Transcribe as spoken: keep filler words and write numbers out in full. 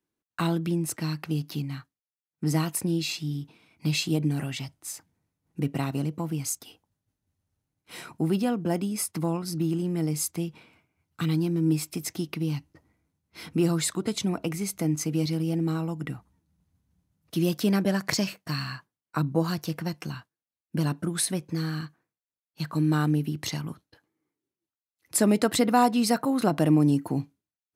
albínská květina, vzácnější než jednorožec, vyprávěly pověsti. Uviděl bledý stvol s bílými listy a na něm mystický květ. V jehož skutečnou existenci věřil jen málo kdo. Květina byla křehká a bohatě kvetla. Byla průsvitná jako mámivý přelud. Co mi to předvádíš za kouzla, Permoníku?